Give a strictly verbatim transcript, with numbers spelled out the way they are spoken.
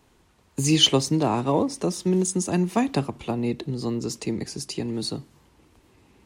Sie schlossen daraus, dass mindestens ein weiterer Planet im Sonnensystem existieren müsse.